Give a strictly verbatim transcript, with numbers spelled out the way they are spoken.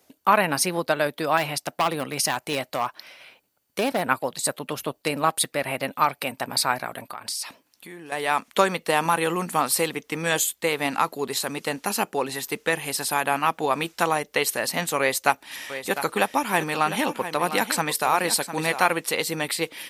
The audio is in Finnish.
Areena-sivulta löytyy aiheesta paljon lisää tietoa. T V:n Akuutissa tutustuttiin lapsiperheiden arkeen tämän sairauden kanssa. Kyllä, ja toimittaja Marjo Lundvall selvitti myös T V:n Akuutissa, miten tasapuolisesti perheissä saadaan apua mittalaitteista ja sensoreista, jotka kyllä parhaimmillaan helpottavat jaksamista arjessa, kun ei tarvitse esimerkiksi